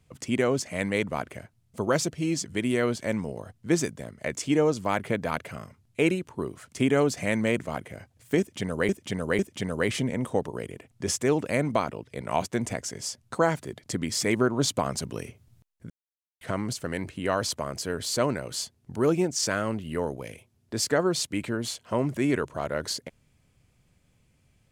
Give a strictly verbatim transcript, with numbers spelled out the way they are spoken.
of Tito's Handmade Vodka. For recipes, videos, and more, visit them at titos vodka dot com. eighty proof Tito's Handmade Vodka. Fifth Generation, Generation, Generation Incorporated. Distilled and bottled in Austin, Texas. Crafted to be savored responsibly. Comes from N P R sponsor Sonos. Brilliant sound your way. Discover speakers, home theater products,